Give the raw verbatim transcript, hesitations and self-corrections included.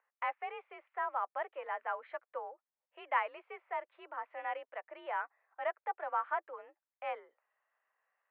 ॲफेरेसिसचा वापर केला जाऊ शकतो. ही डायलिसिससारखी भासणारी प्रक्रिया रक्तप्रवाहातून एल